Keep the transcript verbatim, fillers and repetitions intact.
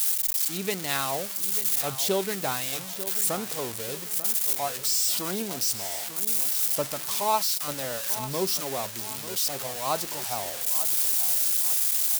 even now, even now of children dying of children from, COVID from COVID are extremely small. But the cost on their emotional well-being, their psychological health,